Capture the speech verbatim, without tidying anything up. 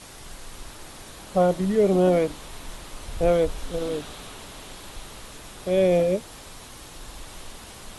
Ha, biliyorum, evet. Evet, evet. Ee,